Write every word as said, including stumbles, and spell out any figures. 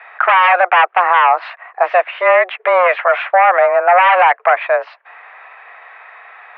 quiet about the house, as if huge bees were swarming in the lilac bushes.